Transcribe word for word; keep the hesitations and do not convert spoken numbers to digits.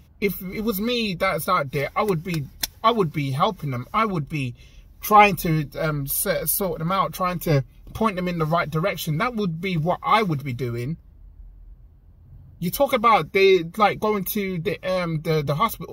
if it was me that's out there, I would be, I would be helping them. I would be trying to um, set, sort them out, trying to point them in the right direction. That would be what I would be doing. You talk about they like going to the um the the hospital.